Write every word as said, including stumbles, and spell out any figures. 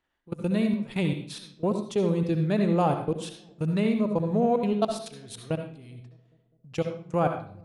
With the name of Haynes was joined in many libels the name of a more illustrious renegade, John Dryden.